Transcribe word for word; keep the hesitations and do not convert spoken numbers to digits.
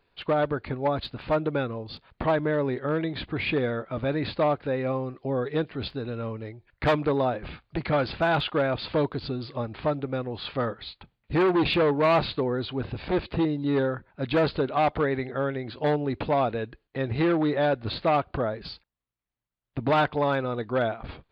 subscriber can watch the fundamentals, primarily earnings per share of any stock they own or are interested in owning, come to life, because FastGraphs focuses on fundamentals first. Here we show Ross Stores with the fifteen-year adjusted operating earnings only plotted, and here we add the stock price, the black line on a graph.